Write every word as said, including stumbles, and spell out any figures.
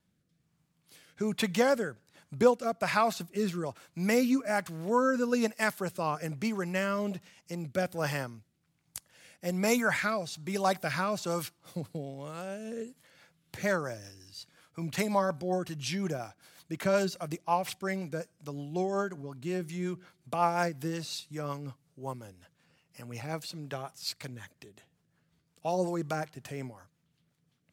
who together built up the house of Israel. May you act worthily in Ephrathah and be renowned in Bethlehem. And may your house be like the house of what? Perez, whom Tamar bore to Judah, because of the offspring that the Lord will give you by this young woman. And we have some dots connected all the way back to Tamar.